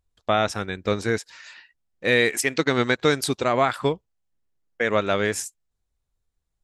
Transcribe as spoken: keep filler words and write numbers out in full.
pasan. Entonces, eh, siento que me meto en su trabajo, pero a la vez